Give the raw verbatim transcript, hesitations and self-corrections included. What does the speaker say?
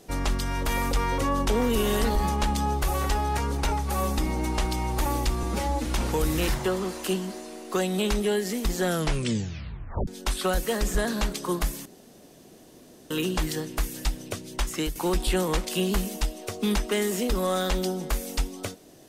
Oh yeah. Unitoke kwenye njozi zangu, swaga zako liza, sikuchoki mpenzi wangu,